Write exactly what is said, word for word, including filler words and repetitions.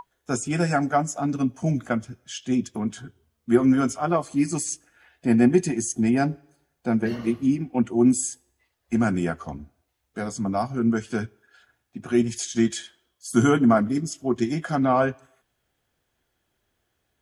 dass jeder hier am ganz anderen Punkt steht und wenn wir uns alle auf Jesus, der in der Mitte ist, nähern, dann werden wir ihm und uns immer näher kommen. Wer das mal nachhören möchte, die Predigt steht zu hören in meinem lebensbrot punkt de Kanal.